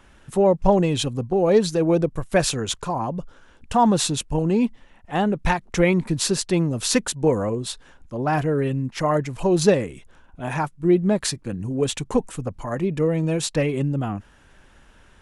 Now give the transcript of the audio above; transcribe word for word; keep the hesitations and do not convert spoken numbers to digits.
Four ponies of the boys, they were the professor's cob, Thomas's pony, and a pack train consisting of six burros, the latter in charge of Jose, a half-breed Mexican who was to cook for the party during their stay in the mountains.